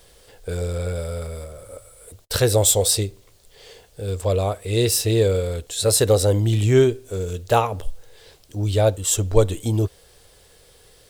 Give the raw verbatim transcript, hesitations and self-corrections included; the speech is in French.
euh, très encensé. Euh, voilà, et c'est euh, tout ça, c'est dans un milieu euh, d'arbres où il y a ce bois de hino.